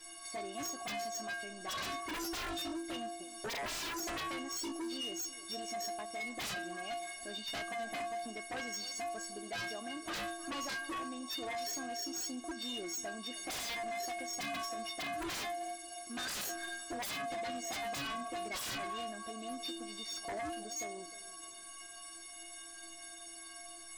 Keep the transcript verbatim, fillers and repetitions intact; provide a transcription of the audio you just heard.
experiência com licença maternidade, principalmente no tempo. Hoje são apenas cinco dias de licença paternidade, né? Então a gente vai comentar um pouquinho depois, existe essa possibilidade de aumentar, mas atualmente hoje são esses cinco dias, então difere nessa questão, questão de trabalho. Mas o homem que tem esse trabalho integral ali, não tem nenhum tipo de desconto do seu